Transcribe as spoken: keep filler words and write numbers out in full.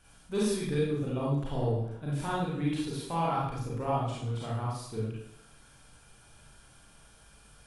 This we did with a long pole, and found it reached as far up as the branch on which our house stood.